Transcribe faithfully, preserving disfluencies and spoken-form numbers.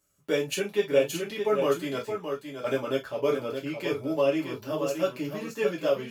Pension કે gratuity પણ મળતી નથી અને મને ખબર નથી કે હું મારી વૃદ્ધાવસ્થા કેવી રીતે વિતાવીશ.